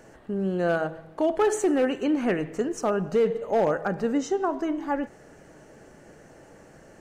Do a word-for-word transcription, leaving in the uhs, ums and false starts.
uh, coparcenary inheritance or a, div or a division of the inheritance